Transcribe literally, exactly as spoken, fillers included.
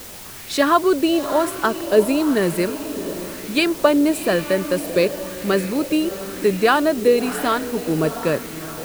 شہاب الدین اوس اکھ عظیٖم نٲظِم ییٚمۍ پننِس سلطنتس پٮ۪ٹھ مضبوٗطی تہٕ دیانت دٲری سان حکوٗمت کٔر۔